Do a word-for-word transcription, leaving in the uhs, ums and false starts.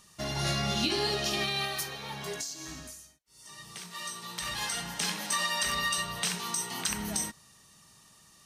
You can't have the chance.